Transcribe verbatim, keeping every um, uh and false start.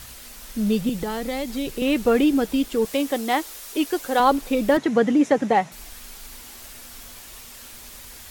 मिगी डर ऐ जे एह् बड़ी मती चोटें कन्नै इक खराब खेढा च बदली सकदा ऐ।